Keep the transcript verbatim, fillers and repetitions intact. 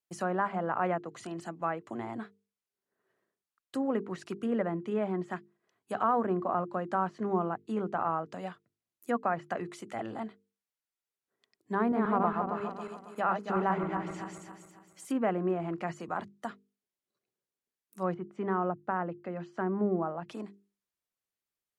soi lähellä ajatuksiinsa vaipuneena. Tuuli puski pilven tiehensä ja aurinko alkoi taas nuolla ilta-aaltoja, jokaista yksitellen. Nainen havahtui ja astui lähemmäs, siveli miehen käsivartta. Voisit sinä olla päällikkö jossain muuallakin.